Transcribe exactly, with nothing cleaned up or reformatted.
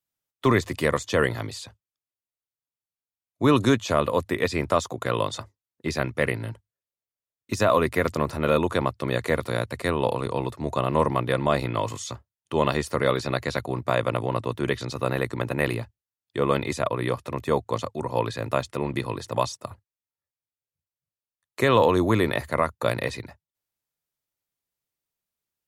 Turistikierros Sheringhamissa. Will Goodchild otti esiin taskukellonsa, isän perinnön. Isä oli kertonut hänelle lukemattomia kertoja, että kello oli ollut mukana Normandian maihinnousussa, tuona historiallisena kesäkuun päivänä vuonna tuhatyhdeksänsataaneljäkymmentäneljä, jolloin isä oli johtanut joukkonsa urhoolliseen taisteluun vihollista vastaan. Kello oli Willin ehkä rakkain esine.